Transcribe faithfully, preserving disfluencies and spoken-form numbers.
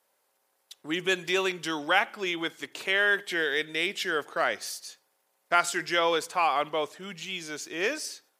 We've been dealing directly with the character and nature of Christ. Pastor Joe has taught on both who Jesus is